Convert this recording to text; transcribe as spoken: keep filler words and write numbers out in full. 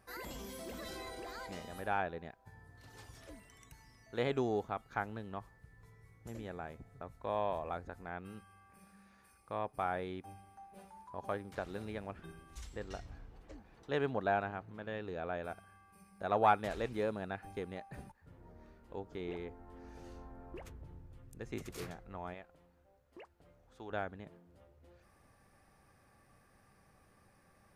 เนี่ยยังไม่ได้เลยเนี่ยเล่นให้ดูครับครั้งหนึ่งเนาะไม่มีอะไรแล้วก็หลังจากนั้นก็ไปขอคอยจัดเรื่องนี้ยังวะเล่นละเล่นไปหมดแล้วนะครับไม่ได้เหลืออะไรละแต่ละวันเนี่ยเล่นเยอะเหมือนกันนะเกมเนี้ยโอเคได้สี่สิบเองอะน้อยอะสู้ได้ไหมเนี่ย